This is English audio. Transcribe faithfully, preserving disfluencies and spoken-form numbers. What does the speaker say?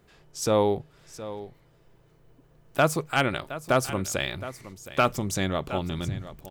So, so that's what I don't know. That's what, that's what I'm know. saying. That's what I'm saying. That's what I'm saying about Paul Newman.